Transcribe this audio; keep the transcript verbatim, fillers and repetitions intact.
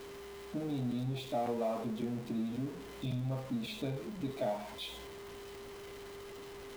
Um menino está ao lado de um trilho em uma pista de kart.